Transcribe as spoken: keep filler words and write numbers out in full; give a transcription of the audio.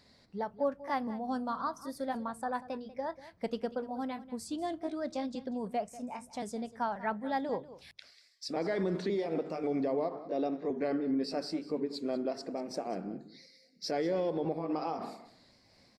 Laporkan memohon maaf susulan masalah teknikal ketika permohonan pusingan kedua janji temu vaksin AstraZeneca Rabu lalu. Sebagai Menteri yang bertanggungjawab dalam program imunisasi COVID sembilan belas kebangsaan, saya memohon maaf